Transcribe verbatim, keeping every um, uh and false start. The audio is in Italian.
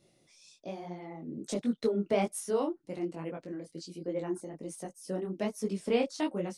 Ehm, c'è tutto un pezzo, per entrare proprio nello specifico dell'ansia da prestazione, un pezzo di Freccia, quella